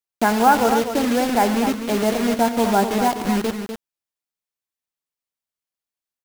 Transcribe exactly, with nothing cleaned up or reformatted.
Txangoa gorritzen duen gailurik ederrenetako batera nire